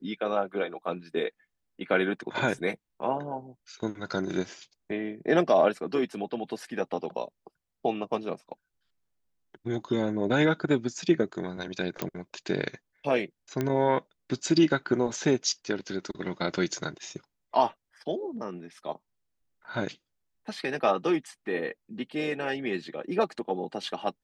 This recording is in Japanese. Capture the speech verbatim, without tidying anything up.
いいかなぐらいの感じで行かれるってことですね。ああ。そんな感じです。えー、え、なんかあれですか、ドイツもともと好きだったとか、そんな感じなんですか？僕はあの大学で物理学を学びたいと思ってて、はい。その物理学の聖地って言われてるところがドイツなんですよ。あ、そうなんですか。はい。確かになんかドイツって理系なイメージが、医学とかも確か発